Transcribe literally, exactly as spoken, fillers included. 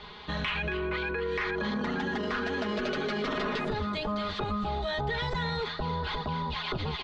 Something different from what I know.